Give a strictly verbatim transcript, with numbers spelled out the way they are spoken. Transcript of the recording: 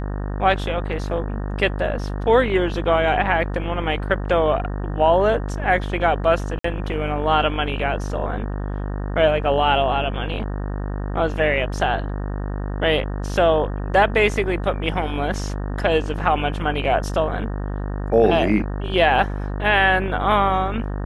Well, actually, okay, so get this. Four years ago, I got hacked and one of my crypto wallets actually got busted into and a lot of money got stolen. Right, like a lot, a lot of money. I was very upset. Right, so that basically put me homeless because of how much money got stolen. Holy. Uh, yeah, and, um...